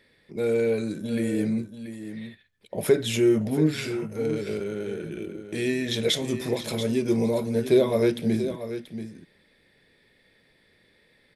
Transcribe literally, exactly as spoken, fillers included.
Euh, les, En fait, je bouge euh, et j'ai la chance de pouvoir travailler de mon ordinateur avec mes,